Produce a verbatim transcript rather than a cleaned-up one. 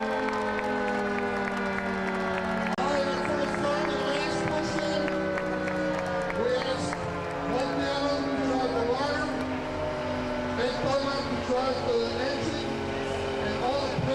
Try the engine and all the